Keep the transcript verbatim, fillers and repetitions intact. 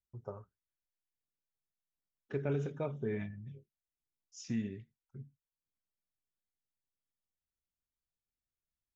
Total. ¿Qué tal es el café? Sí,